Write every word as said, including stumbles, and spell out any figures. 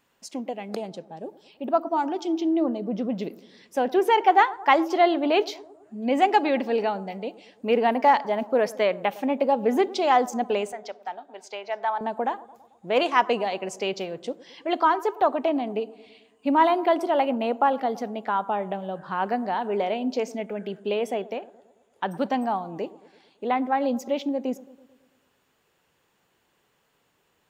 ఉంటే రండి అని చెప్పారు. ఇటుపక్క పాండ్లో చిన్న చిన్నవి ఉన్నాయి, బుజ్జు బుజ్జువి. సో చూసారు కదా కల్చరల్ విలేజ్, నిజంగా బ్యూటిఫుల్గా ఉందండి. మీరు కనుక జనక్పూర్ వస్తే డెఫినెట్గా విజిట్ చేయాల్సిన ప్లేస్ అని చెప్తాను. మీరు స్టే చేద్దామన్నా కూడా వెరీ హ్యాపీగా ఇక్కడ స్టే చేయొచ్చు. వీళ్ళ కాన్సెప్ట్ ఒకటేనండి, హిమాలయన్ కల్చర్ అలాగే నేపాల్ కల్చర్ని కాపాడడంలో భాగంగా వీళ్ళు అరేంజ్ చేసినటువంటి ప్లేస్ అయితే అద్భుతంగా ఉంది. ఇలాంటి వాళ్ళు ఇన్స్పిరేషన్గా తీసుకు